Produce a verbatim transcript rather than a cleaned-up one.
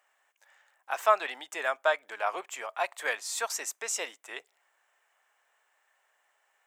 Afin de limiter l'impact de la rupture actuelle sur ces spécialités,